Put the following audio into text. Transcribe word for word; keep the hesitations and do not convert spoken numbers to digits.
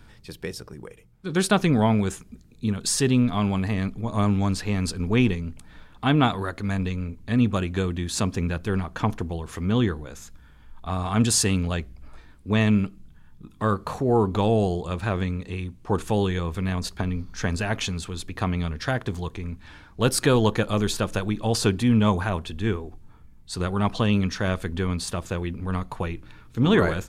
just basically waiting. There's nothing wrong with, you know, sitting on one hand on one's hands and waiting. I'm not recommending anybody go do something that they're not comfortable or familiar with. Uh, I'm just saying, like, when our core goal of having a portfolio of announced pending transactions was becoming unattractive looking, let's go look at other stuff that we also do know how to do, so that we're not playing in traffic doing stuff that we, we're not quite familiar right. with.